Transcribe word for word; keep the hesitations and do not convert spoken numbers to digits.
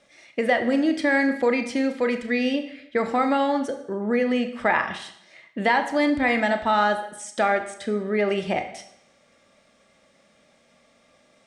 is that when you turn forty-two, forty-three, your hormones really crash. That's when perimenopause starts to really hit.